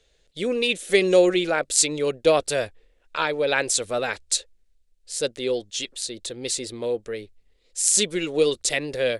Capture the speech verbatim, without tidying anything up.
You need fear no relapse in your daughter. I will answer for that, said the old gipsy to Missus Mowbray. Sybil will tend her.